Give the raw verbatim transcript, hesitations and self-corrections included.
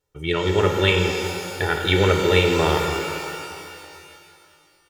You know, you want to blame, uh, you want to blame, um,